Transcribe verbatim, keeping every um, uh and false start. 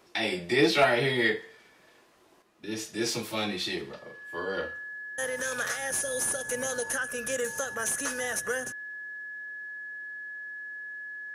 Hey, this right here, this this some funny shit, bro. For real. On my asshole, sucking on the cock and getting fucked by ski mask, bruh.